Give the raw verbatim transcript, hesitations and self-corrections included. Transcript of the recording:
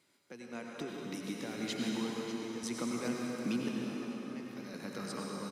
Pedig már több digitális megoldás létezik, amivel minden megfelelhet az adat.